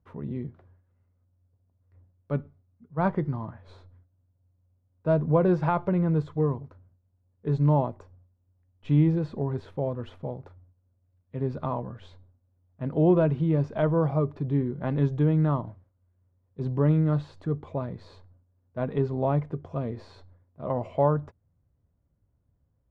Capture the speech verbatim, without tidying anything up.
for you. But recognize that what is happening in this world is not Jesus or his Father's fault. It is ours. And all that he has ever hoped to do and is doing now is bringing us to a place that is like the place that our heart